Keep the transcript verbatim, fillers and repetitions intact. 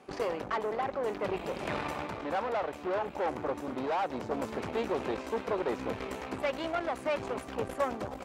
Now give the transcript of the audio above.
a lo largo del territorio. Miramos la región con profundidad y somos testigos de su progreso. Seguimos los hechos que son